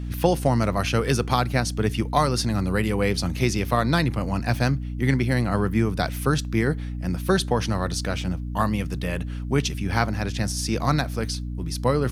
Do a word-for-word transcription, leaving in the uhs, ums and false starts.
The full format of our show is a podcast, but if you are listening on the radio waves on K Z F R ninety point one F M, you're going to be hearing our review of that first beer and the first portion of our discussion of Army of the Dead, which, if you haven't had a chance to see on Netflix, will be spoiler